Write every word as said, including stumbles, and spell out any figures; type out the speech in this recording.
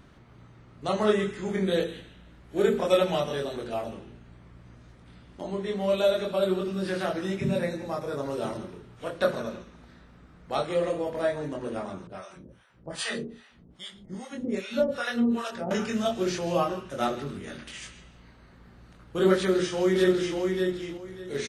നമ്മൾ ഈ ക്യൂബിന്റെ ഒരു പ്രതലം മാത്രമേ നമ്മൾ കാണുന്നുള്ളൂ. മമ്മൂട്ടി മോഹൻലാലൊക്കെ പല രൂപത്തിന് ശേഷം അഭിനയിക്കുന്ന രംഗത്ത് മാത്രമേ നമ്മൾ കാണുന്നുള്ളൂ, ഒറ്റ പ്രതലം. ബാക്കിയുള്ള കോപ്രായങ്ങളും നമ്മൾ കാണാൻ കാണുന്നില്ല. പക്ഷേ ഈ ക്യൂബിന്റെ എല്ലാ തലങ്ങളും കൂടെ കാണിക്കുന്ന ഒരു ഷോ ആണ് യഥാർത്ഥ റിയാലിറ്റി ഷോ. ഒരുപക്ഷെ ഒരു ഷോയിലേക്ക് ഷോയിലേക്ക്